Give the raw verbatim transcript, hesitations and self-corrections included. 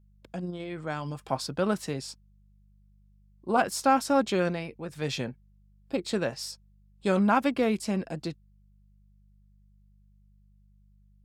a new realm of possibilities. Let's start our journey with vision. Picture this. You're navigating a di-